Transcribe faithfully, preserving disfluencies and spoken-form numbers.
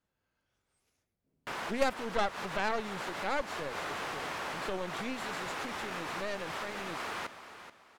We have to adopt the values that God says is true. And so when Jesus is teaching his men and training his